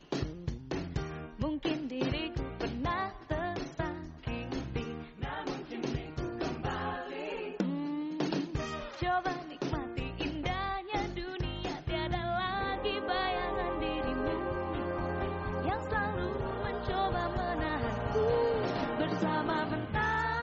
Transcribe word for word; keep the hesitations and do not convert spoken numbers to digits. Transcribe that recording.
Mungkin diriku pernah tersakiti, namun kini ku kembali. hmm, Coba nikmati indahnya dunia, tiada lagi bayangan dirimu yang selalu mencoba menahanku bersama mentari.